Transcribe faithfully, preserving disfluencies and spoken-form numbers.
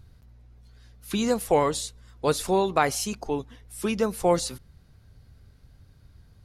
Freedom Force was followed by sequel Freedom Force